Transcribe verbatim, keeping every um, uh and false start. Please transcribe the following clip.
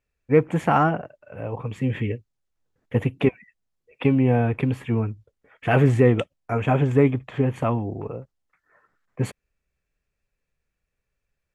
جايب تسعة وخمسين فيها. كانت الكيمياء، كيمياء كيمستري واحد. مش عارف ازاي بقى، انا مش عارف ازاي جبت فيها تسعة و...